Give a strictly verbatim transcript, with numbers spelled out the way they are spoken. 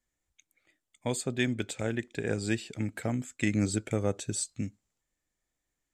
Außerdem beteiligte er sich am Kampf gegen Separatisten.